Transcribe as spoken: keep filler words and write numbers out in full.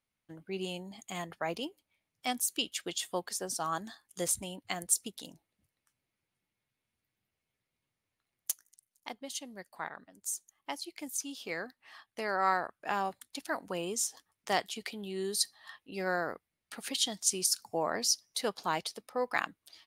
reading and writing, and speech, which focuses on listening and speaking. Admission requirements. As you can see here, there are uh, different ways that you can use your proficiency scores to apply to the program.